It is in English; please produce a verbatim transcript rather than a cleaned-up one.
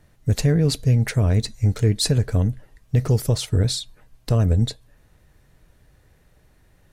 Materials being tried include silicon, nickel phosphorus, diamond,